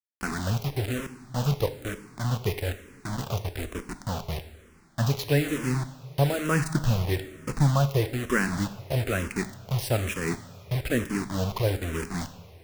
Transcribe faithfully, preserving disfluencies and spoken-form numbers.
I related to him how the doctor and the vicar and the other people would help me, and explained to him how my life depended upon my taking brandy and blankets and sunshade and plenty of warm clothing with me.